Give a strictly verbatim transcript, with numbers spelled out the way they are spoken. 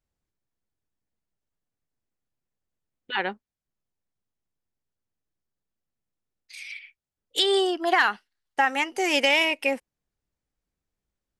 claro. Y mira, también te diré que